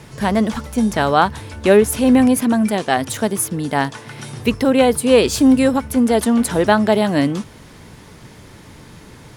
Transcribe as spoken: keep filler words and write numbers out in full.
하는 확진자와 열세 명의 사망자가 추가됐습니다. 빅토리아주의 신규 확진자 중 절반가량은